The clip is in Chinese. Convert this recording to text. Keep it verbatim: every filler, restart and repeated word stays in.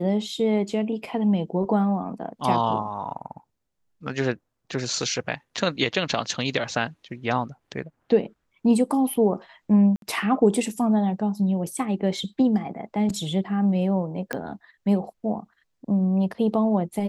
的是 Jellycat 的美国官网的价格。哦，那就是就是四十呗，正也正常，乘一点三就一样的，对的。对，你就告诉我，嗯，茶壶就是放在那儿，告诉你我下一个是必买的，但只是它没有那个没有货，嗯，你可以帮我再